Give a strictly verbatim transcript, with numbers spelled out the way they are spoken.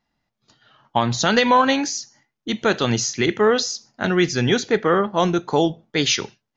On Sunday mornings, he put on his slippers and reads the newspaper on the cold patio.